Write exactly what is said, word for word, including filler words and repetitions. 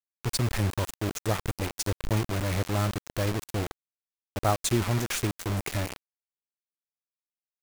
but some Pencroff walked rapidly to the point where they had landed the day before, about two hundred feet from the cave.